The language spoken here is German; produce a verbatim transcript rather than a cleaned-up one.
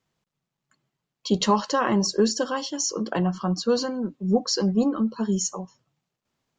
Die Tochter eines Österreichers und einer Französin wuchs in Wien und Paris auf.